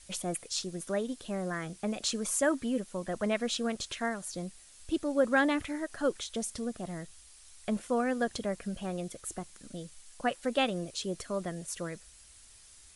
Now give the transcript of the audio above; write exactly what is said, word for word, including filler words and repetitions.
says that she was Lady Caroline, and that she was so beautiful that whenever she went to Charleston, people would run after her coach just to look at her. And Flora looked at her companions expectantly, quite forgetting that she had told them the story.